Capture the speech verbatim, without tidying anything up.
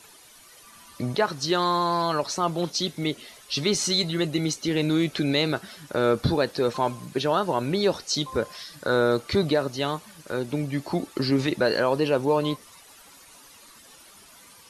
Gardien, alors c'est un bon type, mais je vais essayer de lui mettre des Mysterenoi tout de même euh, pour être, enfin j'aimerais avoir un meilleur type euh, que gardien, euh, donc du coup je vais, bah, alors déjà voir